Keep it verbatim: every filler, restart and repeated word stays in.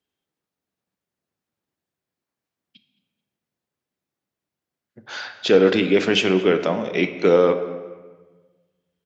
चलो ठीक है, फिर शुरू करता हूँ। एक